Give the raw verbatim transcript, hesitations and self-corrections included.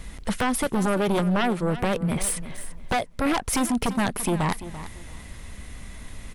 The faucet was already a marvel of brightness, but perhaps Susan could not see that.